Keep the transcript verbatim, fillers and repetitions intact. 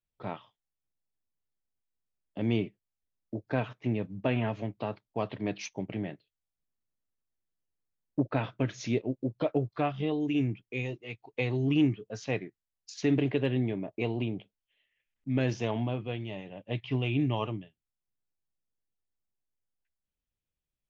Carro. Amigo, o carro tinha bem à vontade quatro metros de comprimento. O carro parecia. O, o, ca- o carro é lindo, é, é, é lindo, a sério. Sem brincadeira nenhuma, é lindo. Mas é uma banheira, aquilo é enorme.